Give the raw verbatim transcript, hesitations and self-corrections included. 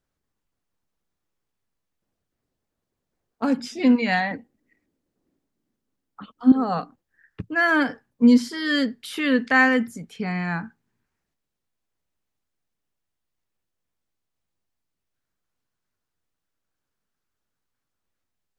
哦，去年哦，那你是去待了几天呀？